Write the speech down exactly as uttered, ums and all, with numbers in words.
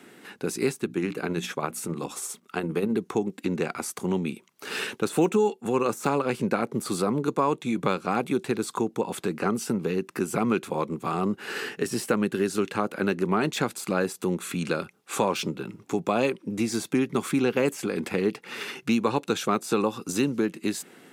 Das erste Bild eines schwarzen Lochs, ein Wendepunkt in der Astronomie. Das Foto wurde aus zahlreichen Daten zusammengebaut, die über Radioteleskope auf der ganzen Welt gesammelt worden waren. Es ist damit Resultat einer Gemeinschaftsleistung vieler Forschenden. Wobei dieses Bild noch viele Rätsel enthält, wie überhaupt das schwarze Loch Sinnbild ist